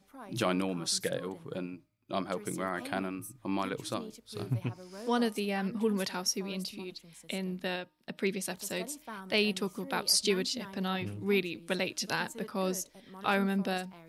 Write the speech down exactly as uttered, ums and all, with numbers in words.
ginormous scale, and I'm helping where I can and on my little side. So. One of the um, Hall and Woodhouse who we interviewed in the uh, previous episodes, they talk about stewardship, and I really relate to that because I remember